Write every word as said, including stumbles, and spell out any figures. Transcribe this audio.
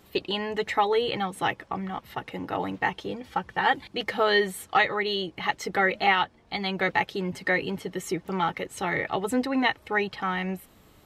fit in the trolley, and I was like, I'm not fucking going back in, fuck that, because I already had to go out and then go back in to go into the supermarket, so I wasn't doing that three times.